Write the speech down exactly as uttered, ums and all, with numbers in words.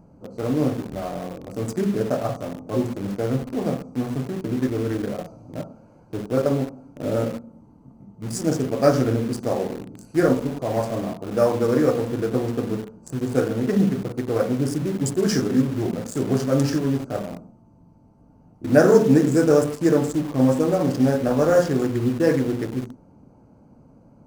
Но все равно на, на санскрите это асан. По-русски мы скажем плохо, но на санскрите люди говорили асан. Да? То есть поэтому э, действительно Шилпатанджали написал Стирам Сукхам Асана, когда он говорил о том, что для того, чтобы с универсальными техникой практиковать, нужно сидеть устойчиво и удобно. Все, больше нам ничего не сказано. И народ из этого Стирам Сукхам Асана начинает наворачивать и вытягивать какие-то